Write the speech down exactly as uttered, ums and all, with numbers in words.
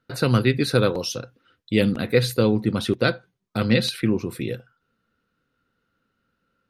Vaig a Madrid i Saragossa, i en aquesta última ciutat, a més filosofia.